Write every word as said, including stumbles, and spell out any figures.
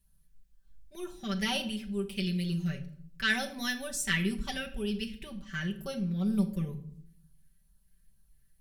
মোৰ সদায় দিশবোৰ খেলিমেলি হয় কাৰণ মই মোৰ চাৰিওফালৰ পৰিৱেশটো ভালকৈ মন নকৰোঁ।